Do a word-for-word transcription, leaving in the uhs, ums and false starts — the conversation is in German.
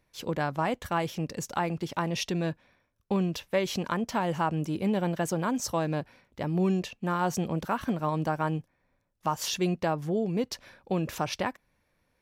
oder weitreichend ist eigentlich eine Stimme und welchen Anteil haben die inneren Resonanzräume, der Mund-, Nasen- und Rachenraum daran? Was schwingt da wo mit und verstärkt?